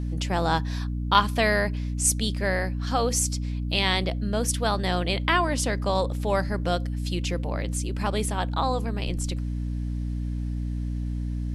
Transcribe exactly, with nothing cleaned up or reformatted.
Trella, author, speaker, host, and most well known in our circle for her book, Future Boards. You probably saw it all over my Instagram.